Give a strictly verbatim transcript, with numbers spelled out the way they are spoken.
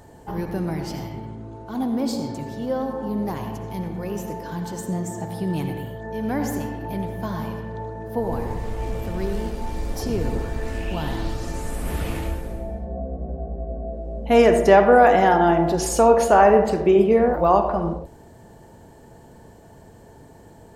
Group immersion. On a mission to heal, unite, and raise the consciousness of humanity. Immersing in five, four, three, two, one. Hey, it's Deborah, and I'm just so excited to be here. Welcome.